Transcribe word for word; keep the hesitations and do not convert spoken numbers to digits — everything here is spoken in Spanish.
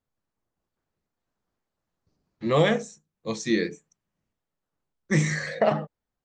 ¿No es o sí es?